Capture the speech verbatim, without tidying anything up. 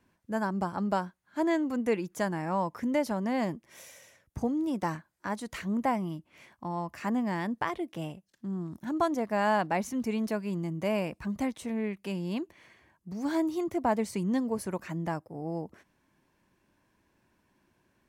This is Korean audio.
난 안 봐, 안 봐 하는 분들 있잖아요. 근데 저는 봅니다. 아주 당당히 어, 가능한 빠르게 음, 한번 제가 말씀드린 적이 있는데 방탈출 게임 무한 힌트 받을 수 있는 곳으로 간다고.